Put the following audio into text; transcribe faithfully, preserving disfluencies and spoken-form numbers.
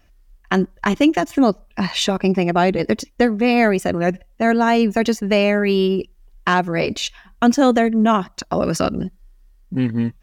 And I think that's the most uh, shocking thing about it. They're, t- they're very similar. Their lives are just very average until they're not all of a sudden. Mm-hmm.